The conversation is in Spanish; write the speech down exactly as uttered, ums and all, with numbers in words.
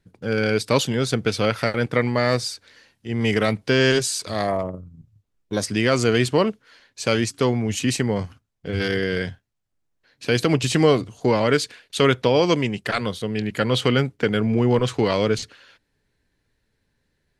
eh, Estados Unidos empezó a dejar entrar más inmigrantes a las ligas de béisbol, se ha visto muchísimo. eh, Se ha visto muchísimos jugadores, sobre todo dominicanos. Dominicanos suelen tener muy buenos jugadores.